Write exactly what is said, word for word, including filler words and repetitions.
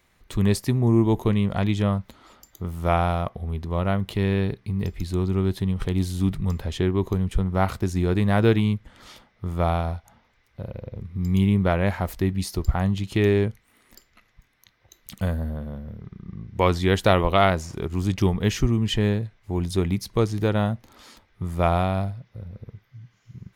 تونستیم مرور بکنیم علی جان و امیدوارم که این اپیزود رو بتونیم خیلی زود منتشر بکنیم چون وقت زیادی نداریم و میریم برای هفته بیست و پنج که بازیاش در واقع از روز جمعه شروع میشه. وولز و لیدز بازی دارن و